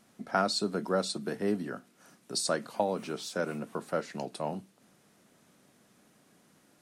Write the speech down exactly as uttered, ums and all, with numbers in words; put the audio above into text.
Passive-aggressive behavior, the psychologist said in a professional tone.